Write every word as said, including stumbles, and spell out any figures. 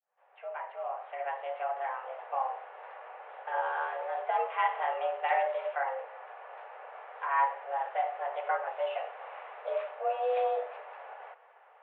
出版作虽然是叫做 misspelled, uh, the same pattern means very different at the, the different position. If we